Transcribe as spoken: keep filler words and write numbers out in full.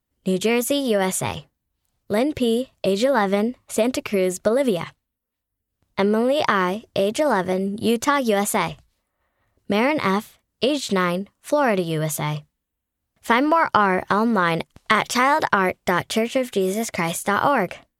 New Jersey, U S A. Lynn P., age eleven, Santa Cruz, Bolivia. Emily I., age eleven, Utah, U S A. Marin F., age nine, Florida, U S A. Find more art online at child art dot church of jesus christ dot org.